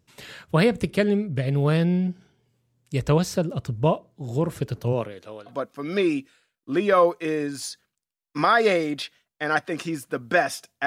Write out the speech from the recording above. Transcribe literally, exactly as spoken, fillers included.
وهي بتتكلم بعنوان يتوسل أطباء غرفة الطوارئ الأول. But for me, Leo is my age and I think he's the best